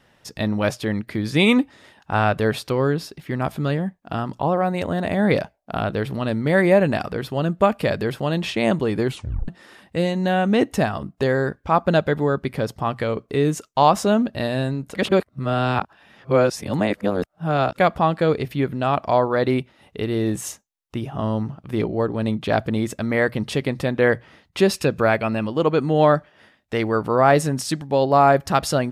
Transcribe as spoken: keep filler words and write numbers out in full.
and Western cuisine. Uh, there are stores, if you're not familiar, um, all around the Atlanta area. Uh, there's one in Marietta now. There's one in Buckhead. There's one in Chamblee. There's one in uh, Midtown. They're popping up everywhere because Ponko is awesome. And uh, got Ponko. If you have not already, it is the home of the award-winning Japanese American chicken tender. Just to brag on them a little bit more, they were Verizon Super Bowl Live top-selling